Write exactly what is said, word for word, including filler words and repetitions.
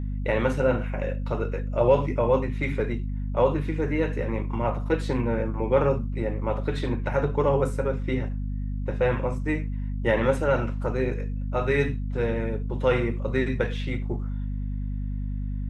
يعني مثلا ح- قد- قواضي قواضي الفيفا دي قواضي الفيفا ديت، يعني ما اعتقدش ان مجرد، يعني ما اعتقدش ان اتحاد الكرة هو السبب فيها. انت فاهم قصدي؟ يعني مثلا قضية قضية آه، بوطيب، قضية باتشيكو.